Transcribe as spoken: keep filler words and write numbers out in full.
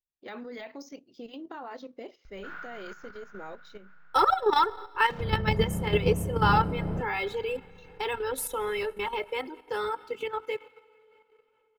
E a mulher conseguiu. Que embalagem perfeita é esse de esmalte? Aham. Uhum. Ai, mulher, mas é sério, esse Love and Tragedy era o meu sonho. Eu me arrependo tanto de não ter